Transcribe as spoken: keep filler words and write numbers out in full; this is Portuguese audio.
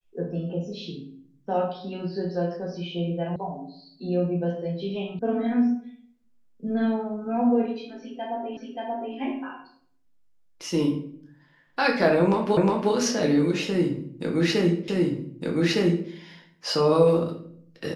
Eu tenho que assistir. Só que os episódios que eu assisti, eles eram bons. E eu vi bastante gente. Pelo menos no meu algoritmo, assim, tava bem, assim, tava bem hypado. Sim. Ah, cara, é uma boa, é uma boa série. Eu gostei. Eu gostei. gostei, Eu gostei. Só.